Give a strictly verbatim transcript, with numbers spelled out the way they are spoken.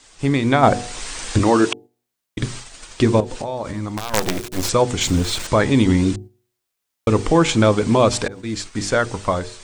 He may not, in order to give up all animality and selfishness by any means, but a portion of it must at least be sacrificed.